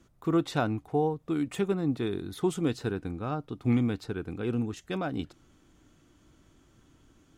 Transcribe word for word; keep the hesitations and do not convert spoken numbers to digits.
그렇지 않고 또 최근에 이제 소수 매체라든가 또 독립 매체라든가 이런 곳이 꽤 많이 있죠.